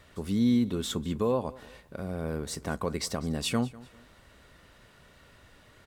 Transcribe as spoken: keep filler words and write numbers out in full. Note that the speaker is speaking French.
survie, de Sobibor. Euh, c'était un camp d'extermination.